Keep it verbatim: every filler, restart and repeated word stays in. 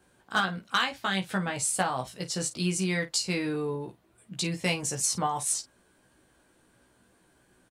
Um, I find for myself, it's just easier to do things in small steps.